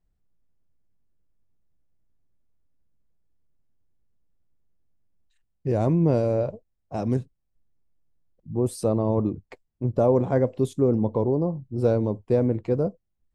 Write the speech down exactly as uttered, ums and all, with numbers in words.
يا عم آه، أعمل. بص انا اقول لك، انت اول حاجه بتسلق المكرونه زي ما بتعمل كده.